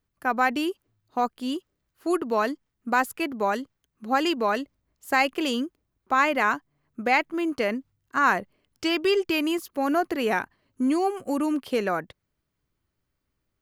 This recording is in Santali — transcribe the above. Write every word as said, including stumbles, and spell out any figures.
Kabaddi, hockey, football, basketball, volleyball, cycling, ᱯᱟᱭᱨᱟ, ᱵᱮᱰᱢᱤᱱᱴᱚᱱ ᱟᱨ ᱴᱮᱵᱤᱞ ᱴᱮᱱᱤᱥ ᱯᱚᱱᱚᱛ ᱨᱮᱭᱟᱜ ᱧᱩᱢ ᱩᱨᱩᱢ ᱠᱷᱮᱞᱚᱸᱰ ᱾